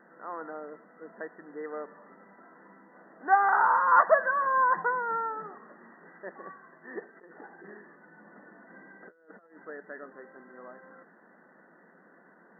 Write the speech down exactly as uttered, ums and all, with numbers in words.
Oh no, the Titan gave up. No! No! That's how you play Attack on Titan in real life.